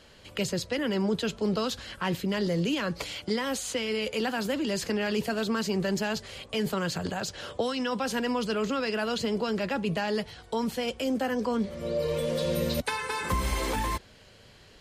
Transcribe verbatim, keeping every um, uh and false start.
que se esperan en muchos puntos al final del día. Las eh, heladas débiles generalizadas más intensas en zonas altas. Hoy no pasaremos de los nueve grados en Cuenca capital, once en Tarancón.